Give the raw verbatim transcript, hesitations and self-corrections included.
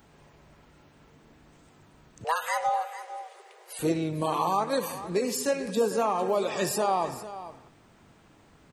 في المعارف ليس الجزاء والحساب،